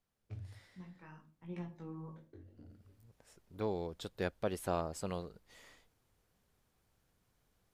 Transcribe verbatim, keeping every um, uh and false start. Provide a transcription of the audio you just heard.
なんか、ありがとう。どうちょっとやっぱりさ、その